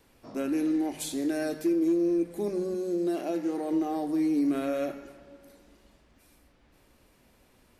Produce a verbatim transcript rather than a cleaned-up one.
للمحسنات منكن أجرا عظيما.